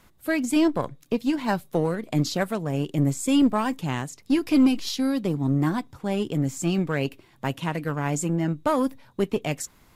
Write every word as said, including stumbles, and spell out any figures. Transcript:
For example, if you have Ford and Chevrolet in the same broadcast, you can make sure they will not play in the same break by categorizing them both with the X.